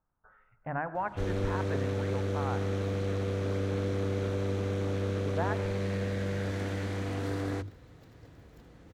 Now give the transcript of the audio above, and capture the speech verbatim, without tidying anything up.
And I watched this happen in real time. That